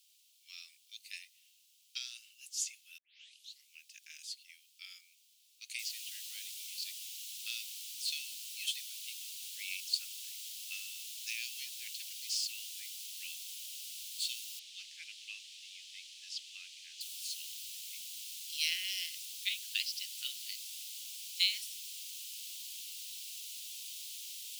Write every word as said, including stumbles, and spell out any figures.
okay. Uh, let's see what else I wanted to ask you. Um, okay, so you enjoy writing music. Um, so usually when people create something, uh, they always, they're typically solving a problem. So what kind of problem do you think this podcast will solve for people? Yes, great question, Solomon. This